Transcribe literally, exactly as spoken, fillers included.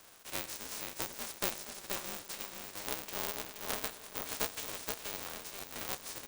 cases, all the spaces down, jaw, jaw, or sections of the eye, the opposite